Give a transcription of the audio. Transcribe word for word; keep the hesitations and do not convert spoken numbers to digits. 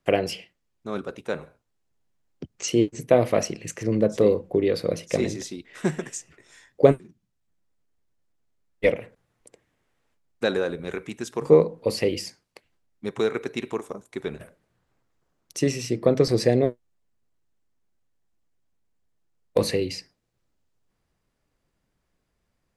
Francia. No, el Vaticano. Sí, estaba fácil, es que es un Sí, dato curioso, sí, sí, básicamente. sí. ¿Cuánto tierra? Dale, dale, ¿me repites, porfa? ¿Cinco o seis? ¿Me puedes repetir, porfa? Qué pena. Sí, sí, sí. ¿Cuántos océanos o seis?